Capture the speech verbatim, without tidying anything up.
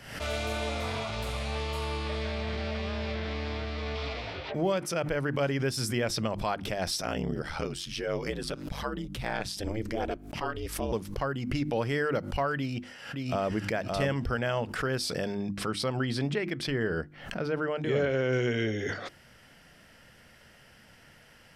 What's up, everybody? This is the S M L Podcast. I am your host, Joe. It is a party cast, and we've got a party full of party people here to party. Uh, we've got um, Tim, Purnell, Chris, and for some reason, Jacob's here. How's everyone doing? Yay!